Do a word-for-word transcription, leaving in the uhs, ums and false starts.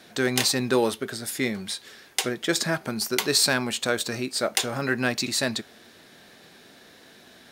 doing this indoors because of fumes, but it just happens that this sandwich toaster heats up to one hundred eighty centigrade.